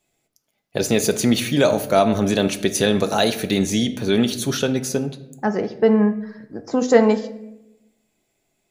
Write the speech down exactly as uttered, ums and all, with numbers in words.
Ja, das sind jetzt ja ziemlich viele Aufgaben. Haben Sie dann einen speziellen Bereich, für den Sie persönlich zuständig sind? Also ich bin zuständig